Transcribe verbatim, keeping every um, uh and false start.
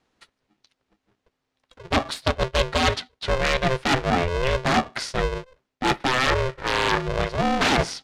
Books that would be good to read in February. New books. The farm was nice.